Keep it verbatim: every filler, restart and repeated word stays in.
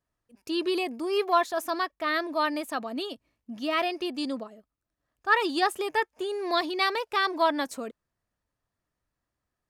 टिभीले दुई वर्षसम्म काम गर्नेछ भनी ग्यारेन्टी दिनुभयो तर यसले त तिन महिनामै काम गर्न छोड्यो!